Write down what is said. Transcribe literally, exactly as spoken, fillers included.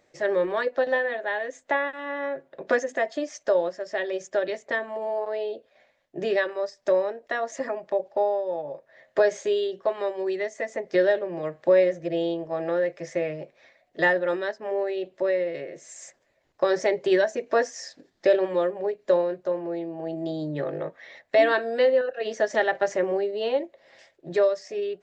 San Momoy, pues la verdad está, pues está chistosa, o sea, la historia está muy, digamos, tonta, o sea, un poco, pues sí, como muy de ese sentido del humor, pues gringo, ¿no? De que se, las bromas muy, pues, con sentido así, pues, del humor muy tonto, muy, muy niño, ¿no? Pero a mí me dio risa, o sea, la pasé muy bien. Yo sí